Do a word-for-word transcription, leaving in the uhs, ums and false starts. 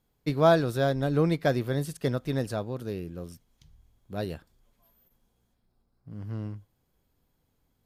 Igual, o sea, no- la única diferencia es que no tiene el sabor de los... Vaya. Ujú.